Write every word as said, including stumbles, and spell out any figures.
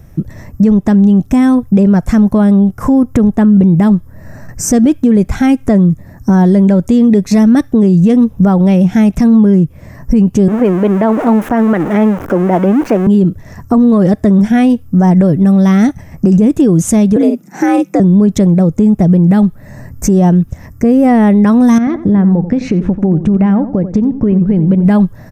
dùng tầm nhìn cao để mà tham quan khu trung tâm Bình Đông. Xe buýt du lịch hai tầng à, lần đầu tiên được ra mắt người dân vào ngày hai tháng mười. Huyện trưởng huyện Bình Đông ông Phan Mạnh An cũng đã đến trải nghiệm. Ông ngồi ở tầng hai và đội non lá để giới thiệu xe du lịch hai tầng mui trần đầu tiên tại Bình Đông. Thì cái nón lá là một cái sự phục vụ chu đáo của chính quyền huyện Bình Đông.